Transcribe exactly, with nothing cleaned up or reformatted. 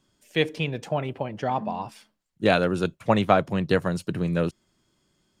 fifteen to twenty point drop off. Yeah, there was a twenty-five point difference between those.